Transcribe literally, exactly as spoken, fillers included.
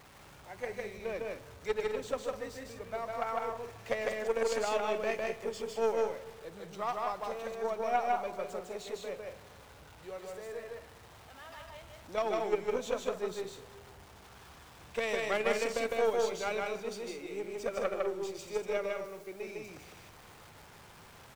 I can't get you nothing. Get the push-ups up this shit, the mouth cloud, cast pull that shit all the way back and push it forward. If you drop my cast going down, I'll make my touch that shit back. You understand that? No, you do push-ups up this shit. Cast, bring that shit back forward. She's not in position yet. You hear me tell her she's still down on her knees.